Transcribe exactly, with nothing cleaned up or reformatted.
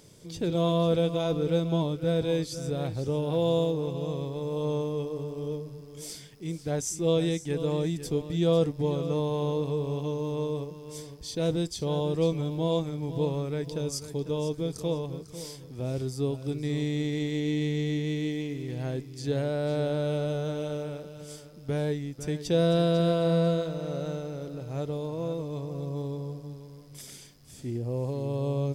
کنار قبر مادرش زهرا این دستای گدایی تو بیار بالا، شب چهارم ماه مبارک از خدا بخواه ورزقنی حجه بیتک الحرام فیها